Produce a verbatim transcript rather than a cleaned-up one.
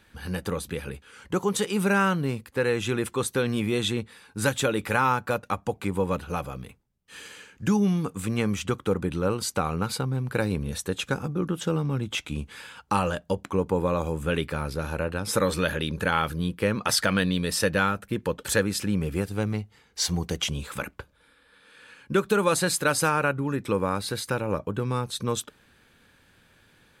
hned rozběhly. Dokonce i vrány, které žily v kostelní věži, začaly krákat a pokyvovat hlavami. Dům, v němž doktor bydlel, stál na samém kraji městečka a byl docela maličký, ale obklopovala ho veliká zahrada s rozlehlým trávníkem a s kamennými sedátky pod převislými větvemi smutečních vrb. Doktorova sestra Sára Důlitlová se starala o domácnost,